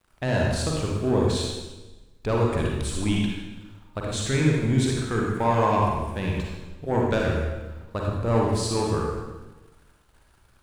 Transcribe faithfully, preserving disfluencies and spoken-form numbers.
And such a voice, delicate and sweet, like a strain of music heard far off and faint, or better, like a bell of silver.